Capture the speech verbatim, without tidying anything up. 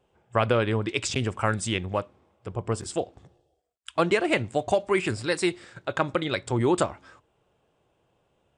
rather, you know, the exchange of currency and what the purpose is for. On the other hand, for corporations, let's say a company like Toyota,